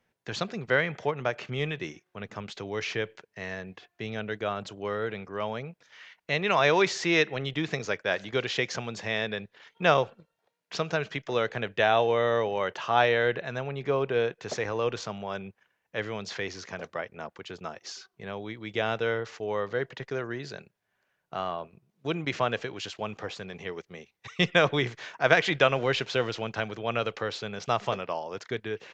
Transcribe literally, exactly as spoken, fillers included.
There's something very important about community when it comes to worship and being under God's word and growing. And, you know, I always see it when you do things like that. You go to shake someone's hand, and, you know, sometimes people are kind of dour or tired. And then when you go to, to say hello to someone, everyone's faces kind of brighten up, which is nice. You know, we, we gather for a very particular reason. Um, wouldn't be fun if it was just one person in here with me. You know, we've I've actually done a worship service one time with one other person. It's not fun at all. It's good to